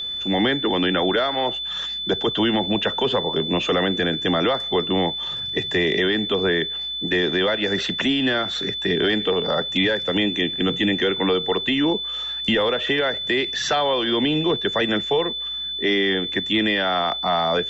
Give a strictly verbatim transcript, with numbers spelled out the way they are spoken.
su momento cuando inauguramos. Después tuvimos muchas cosas, porque no solamente en el tema del básquetbol, tuvimos este, eventos de, de, de varias disciplinas, este, eventos, actividades también que, que no tienen que ver con lo deportivo, y ahora llega este sábado y domingo, este Final Four, eh, que tiene a, a